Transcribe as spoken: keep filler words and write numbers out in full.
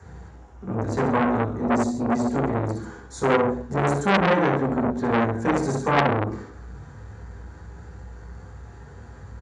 This is one in, this, in these two cases. So there's two ways that we could uh, fix this problem.